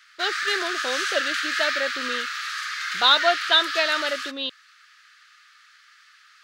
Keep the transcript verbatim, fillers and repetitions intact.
कसली म्हूण home service दितात रे तुमी? बाबत काम केलां मरे तुमी.